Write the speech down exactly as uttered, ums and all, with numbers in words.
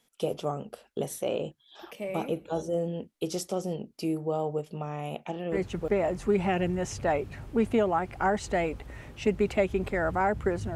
get drunk, let's say. Okay. But it doesn't, it just doesn't do well with my, I don't know. It's beds we had in this state. We feel like our state should be taking care of our prisoners.